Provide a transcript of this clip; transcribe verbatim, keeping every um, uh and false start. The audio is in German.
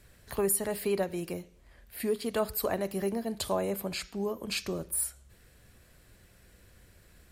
größere Federwege, führt jedoch zu einer geringeren Treue von Spur und Sturz.